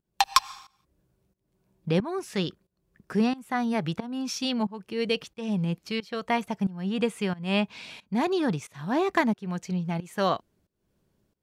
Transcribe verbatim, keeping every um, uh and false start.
レモン水、クエン酸やビタミン C も補給できて熱中症対策にもいいですよね。何より爽やかな気持ちになりそう。